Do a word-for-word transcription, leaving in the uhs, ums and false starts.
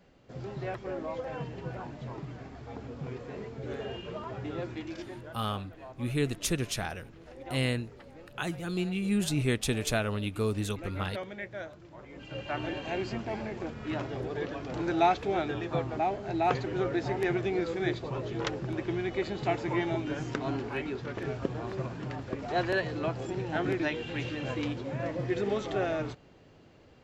Um, you hear the chitter chatter, and I, I mean, you usually hear chitter chatter when you go to these open mics. Terminator. Have you seen Terminator? Yeah. In the last one, now last episode, basically everything is finished, and the communication starts again on this on radio. Yeah, there are lots of things like frequency. It's the most. Uh,